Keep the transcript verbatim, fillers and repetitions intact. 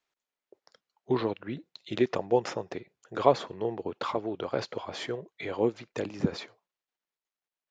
Aujourd'hui, il est en bonne santé, grâce aux nombreux travaux de restauration et revitalisation.